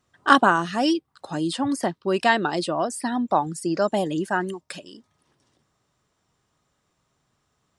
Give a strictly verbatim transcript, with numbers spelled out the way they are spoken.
阿爸喺葵涌石貝街買左三磅士多啤梨返屋企